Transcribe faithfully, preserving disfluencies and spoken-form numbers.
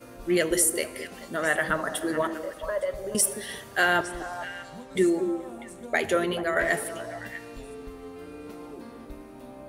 realistic, no matter how much we want it, but at least um, do by joining our F D.